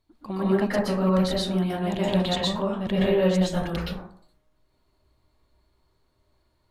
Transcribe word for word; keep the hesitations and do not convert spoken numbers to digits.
Komunikatzeko gaitasunean erreratzeko berriro ez da lortu.